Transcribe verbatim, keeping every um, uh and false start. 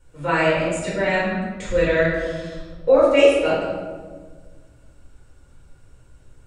via Instagram, Twitter, or Facebook.